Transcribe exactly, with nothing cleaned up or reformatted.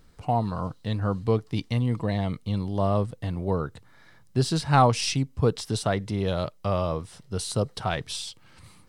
Palmer in her book, The Enneagram in Love and Work. This is how she puts this idea of the subtypes